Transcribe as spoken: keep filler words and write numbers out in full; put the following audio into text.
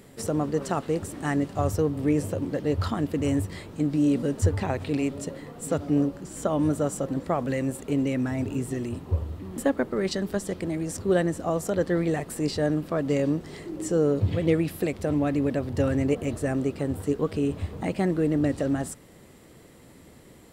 Some of the topics, and it also raised some, the confidence in being able to calculate certain sums or certain problems in their mind easily. It's a preparation for secondary school, and it's also that a relaxation for them to, when they reflect on what they would have done in the exam, they can say, okay, I can go in the mental maths